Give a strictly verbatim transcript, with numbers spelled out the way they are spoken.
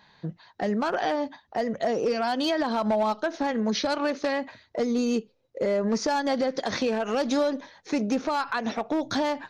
المرأة الإيرانية لها مواقفها المشرفة اللي مساندة أخيها الرجل في الدفاع عن حقوقها